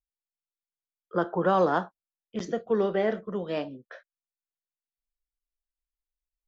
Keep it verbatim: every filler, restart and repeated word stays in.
La corol·la és de color verd groguenc.